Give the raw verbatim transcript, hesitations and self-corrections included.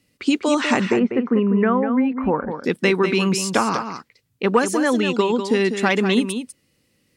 People, People had, had basically, basically no recourse if they were being stalked. It wasn't, it wasn't illegal, illegal to try to meet. meet